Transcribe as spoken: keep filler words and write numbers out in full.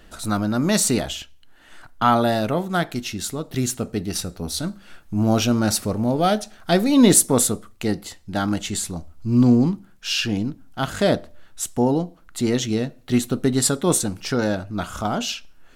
to znamená Mesiáš. Ale rovnaké číslo tristopäťdesiatosem môžeme sformulovať aj v iný spôsob, keď dáme číslo Nun, Shin a Het. Spolu tiež je tristopäťdesiatosem, čo je Nachaš,